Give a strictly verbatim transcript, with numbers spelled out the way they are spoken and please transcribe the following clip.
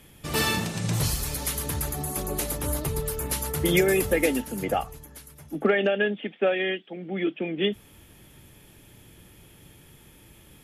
비오에이 세계 뉴스입니다. 우크라이나는 십사 일 동부 요충지